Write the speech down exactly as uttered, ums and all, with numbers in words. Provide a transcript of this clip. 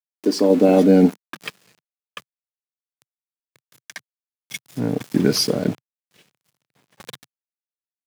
this all dialed in. Let's do this side.